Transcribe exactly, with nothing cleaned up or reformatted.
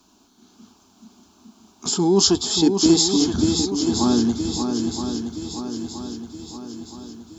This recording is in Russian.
слушать все песни фестивальных